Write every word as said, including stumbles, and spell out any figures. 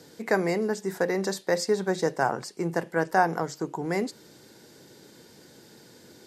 únicament les diferents espècies vegetals, interpretant els documents